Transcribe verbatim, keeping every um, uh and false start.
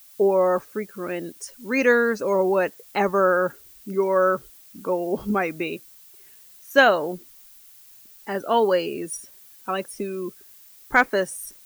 or frequent readers or whatever your goal might be. So, as always, I like to preface